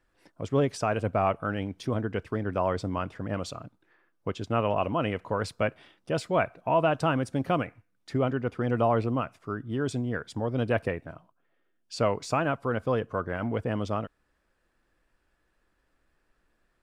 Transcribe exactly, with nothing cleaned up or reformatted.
I was really excited about earning two hundred to three hundred dollars a month from Amazon, which is not a lot of money, of course, but guess what? All that time it's been coming, two hundred to three hundred dollars a month for years and years, more than a decade now. So sign up for an affiliate program with Amazon.